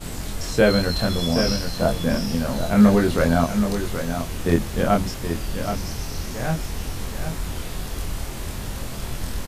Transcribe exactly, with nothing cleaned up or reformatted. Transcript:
seven or ten to one. Seven or back then, you know. I don't know what it is right now. I don't know what it is right now. It, it I'm, it, it, I'm, yeah.